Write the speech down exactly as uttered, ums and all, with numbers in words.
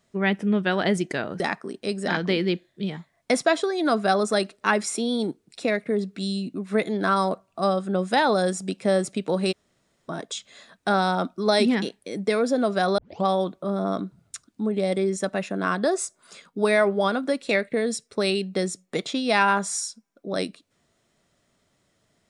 write the novella as it goes. Exactly, exactly. Uh, they, they, yeah. Especially in novellas, like I've seen characters be written out of novellas because people hate it much. Um, like yeah. it, there was a novella called um, Mulheres Apaixonadas, where one of the characters played this bitchy ass, like